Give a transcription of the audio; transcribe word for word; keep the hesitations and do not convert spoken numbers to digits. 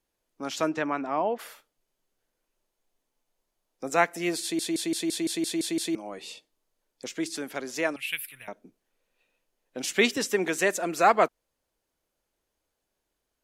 Und dann stand der Mann auf. Dann sagte Jesus zu euch. Er spricht zu den Pharisäern und Schriftgelehrten. Dann spricht es dem Gesetz am Sabbat.